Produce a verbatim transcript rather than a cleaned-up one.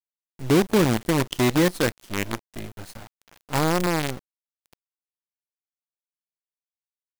どこにいても消えるやつは消えるっていうかさ、あの、